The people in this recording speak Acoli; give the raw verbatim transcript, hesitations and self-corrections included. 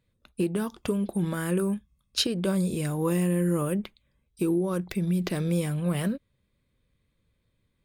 idok tung kumalo ci idonj i Awere road iwot pi mita mia angwen